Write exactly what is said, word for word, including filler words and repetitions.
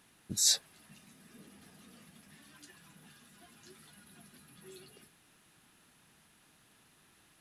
words